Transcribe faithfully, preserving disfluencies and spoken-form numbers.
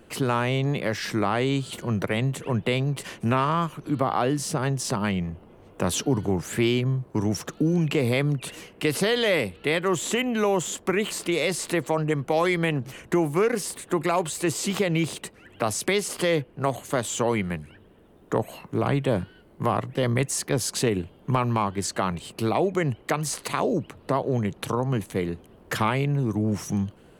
Klein er schleicht und rennt und denkt nach über all sein Sein. Das Urgulfem ruft ungehemmt: Geselle, der du sinnlos brichst die Äste von den Bäumen, du wirst, du glaubst es sicher nicht, das Beste noch versäumen. Doch leider war der Metzgersgesell, man mag es gar nicht glauben, ganz taub, da ohne Trommelfell, kein Rufen,